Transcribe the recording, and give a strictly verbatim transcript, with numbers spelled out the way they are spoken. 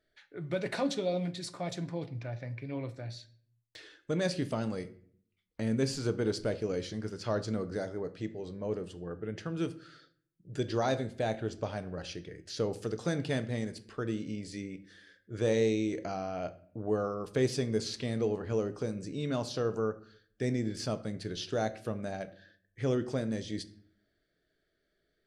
But the cultural element is quite important, I think, in all of this. Let me ask you finally, and this is a bit of speculation because it's hard to know exactly what people's motives were, but in terms of the driving factors behind Russiagate. So for the Clinton campaign, it's pretty easy. They uh, were facing this scandal over Hillary Clinton's email server. They needed something to distract from that. Hillary Clinton, as you